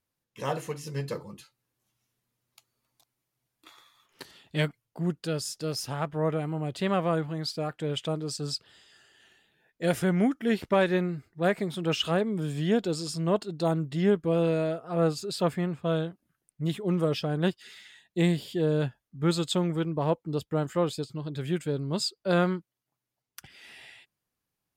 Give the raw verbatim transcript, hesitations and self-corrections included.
Gerade vor diesem Hintergrund. Ja, gut, dass das Harbroder immer mal Thema war. Übrigens, der aktuelle Stand ist, dass er vermutlich bei den Vikings unterschreiben wird. Das ist not a done deal, aber es ist auf jeden Fall nicht unwahrscheinlich. Ich, äh, böse Zungen würden behaupten, dass Brian Flores jetzt noch interviewt werden muss. Ähm,